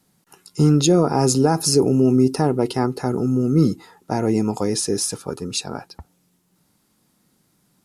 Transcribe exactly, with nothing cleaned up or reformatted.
اینجا از لفظ عمومیتر و کمتر عمومی برای مقایسه استفاده میشود.